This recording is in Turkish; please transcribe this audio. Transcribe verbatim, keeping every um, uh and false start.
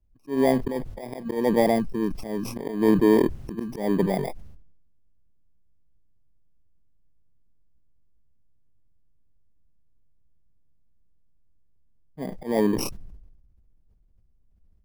Sizden süreç daha böyle garanti çalışma olurdu. Sizi geldi bana. Ha, olabilir.